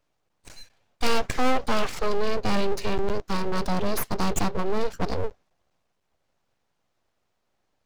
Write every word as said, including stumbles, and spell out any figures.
در کار، در خانه، در اینترنت، در مدارس و در جوامع خودمون.